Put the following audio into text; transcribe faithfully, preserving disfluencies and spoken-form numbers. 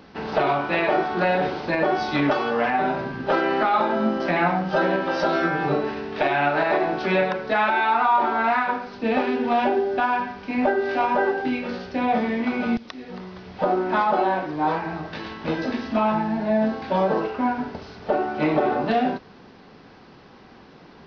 Something's left since you ran from town, since you fell and tripped out on acid. Went back in Southeast Egypt. How that Nile made you smile and for the crowds in your neck.